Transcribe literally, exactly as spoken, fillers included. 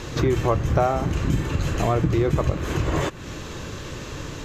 মিষ্টির ভর্তা আমার প্রিয় খাবার।